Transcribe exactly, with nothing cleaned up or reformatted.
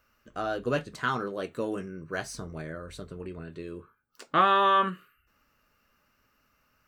uh, go back to town or like go and rest somewhere or something? What do you want to do? Um,